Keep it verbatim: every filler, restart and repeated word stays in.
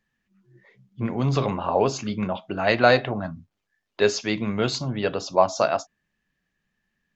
In unserem Haus liegen noch Bleileitungen, deswegen müssen wir das Wasser erst